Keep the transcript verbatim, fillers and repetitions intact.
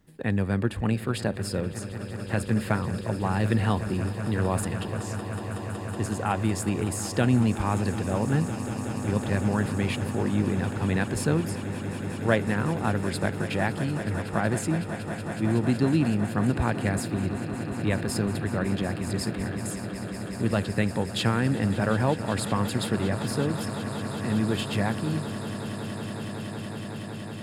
and November twenty-first episodes has been found alive and healthy near Los Angeles. This is obviously a stunningly positive development. We hope to have more information for you in upcoming episodes. Right now, out of respect for Jackie and her privacy, we will be deleting from the podcast feed the episodes regarding Jackie's disappearance. We'd like to thank both Chime and BetterHelp, our sponsors for the episodes, and we wish Jackie